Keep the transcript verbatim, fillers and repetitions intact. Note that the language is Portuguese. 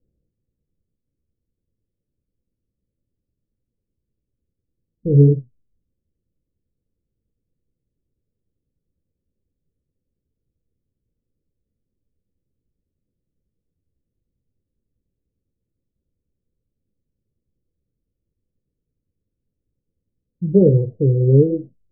Uhum. Bom, assim, eu